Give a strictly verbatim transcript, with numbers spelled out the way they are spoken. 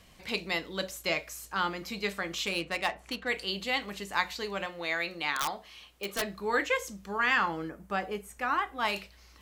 pigment lipsticks um, in two different shades. I got Secret Agent, which is actually what I'm wearing now. It's a gorgeous brown, but it's got like